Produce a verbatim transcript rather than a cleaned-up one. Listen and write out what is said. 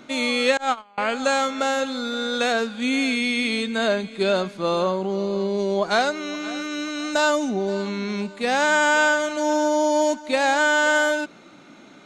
ليعلم الذين كفروا أنهم كانوا كافرين.